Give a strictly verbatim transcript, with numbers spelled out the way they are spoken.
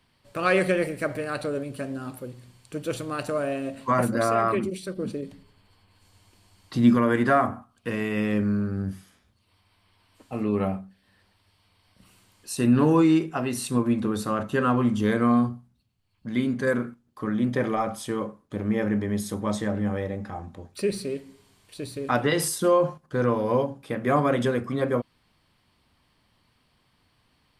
Però io credo che il campionato lo vinca il Napoli. Tutto sommato è, è forse Guarda, anche giusto così. ti dico la verità. ehm, allora, se noi avessimo vinto questa partita Napoli-Genoa, l'Inter con l'Inter-Lazio per me avrebbe messo quasi la primavera in campo. Sì, sì, sì, sì. Adesso però che abbiamo pareggiato e quindi abbiamo